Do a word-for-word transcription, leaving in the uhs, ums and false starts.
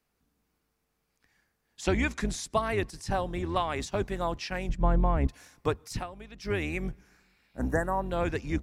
So you've conspired to tell me lies, hoping I'll change my mind. But tell me the dream, and then I'll know that you